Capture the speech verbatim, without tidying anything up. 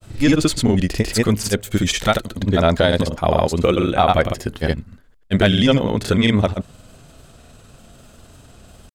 Dieses Mobilitätskonzept für die Stadt und den Landkreis Passau soll erarbeitet werden. Ein Berliner Unternehmen hat